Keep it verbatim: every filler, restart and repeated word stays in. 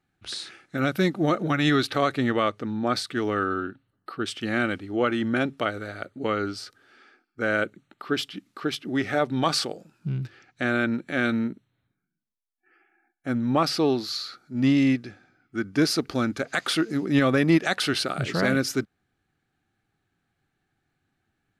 And I think when he was talking about the muscular Christianity, what he meant by that was that Christi- Christ- we have muscle, mm. and and and muscles need the discipline to exer- you know, they need exercise, right. And it's the